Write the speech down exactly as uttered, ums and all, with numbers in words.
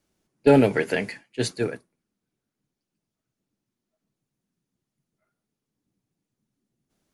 Don't overthink, just do it.